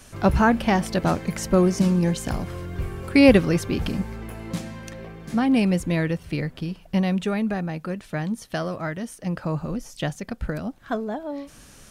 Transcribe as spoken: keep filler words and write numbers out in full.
a podcast about exposing yourself, creatively speaking. My name is Meredith Fierke, and I'm joined by my good friends, fellow artists, and co-host Jessica Prill. Hello.